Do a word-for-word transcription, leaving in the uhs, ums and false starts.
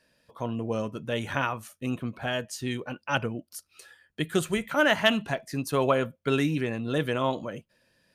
on the world that they have in compared to an adult, because we're kind of henpecked into a way of believing and living, aren't we?